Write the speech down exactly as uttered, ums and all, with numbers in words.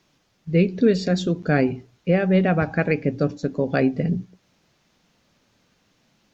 Deitu ezazu Kai, ea bera bakarrik etortzeko gai den.